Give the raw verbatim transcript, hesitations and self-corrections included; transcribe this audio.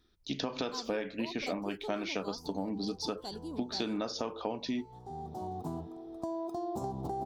Die Tochter zweier griechisch-amerikanischer Restaurantbesitzer wuchs in Nassau County